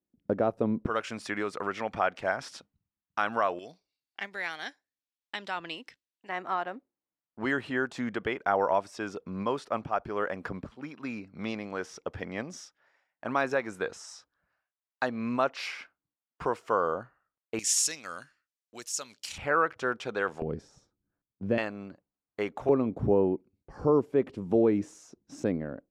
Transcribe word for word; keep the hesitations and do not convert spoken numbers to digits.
a Gotham Production Studios original podcast. I'm Raul. I'm Brianna. I'm Dominique. And I'm Autumn. We're here to debate our office's most unpopular and completely meaningless opinions. And my zag is this. I much prefer a singer with some character to their voice than a quote-unquote perfect voice singer.